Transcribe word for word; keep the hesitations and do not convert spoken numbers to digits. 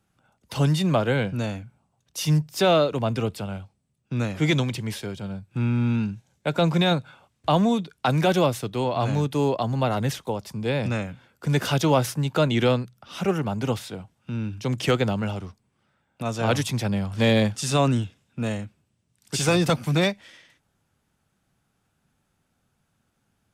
던진 말을 네. 진짜로 만들었잖아요. 네. 그게 너무 재밌어요 저는. 음. 약간 그냥 아무 안 가져왔어도 아무도 네. 아무 말 안 했을 것 같은데 네. 근데 가져왔으니까 이런 하루를 만들었어요. 음. 좀 기억에 남을 하루. 맞아요. 아주 칭찬해요. 네. 지선이. 네. 그쵸? 지선이 덕분에